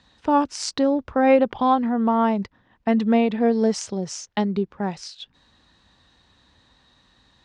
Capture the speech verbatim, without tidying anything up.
Thoughts still preyed upon her mind and made her listless and depressed.